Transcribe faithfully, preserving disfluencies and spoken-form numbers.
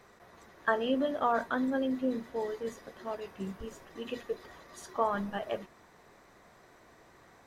Unable or unwilling to enforce his authority, he is treated with scorn by everyone.